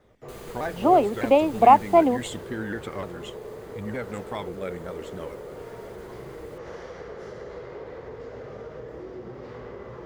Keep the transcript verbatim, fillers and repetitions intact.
Джой, у тебя есть брат Салют.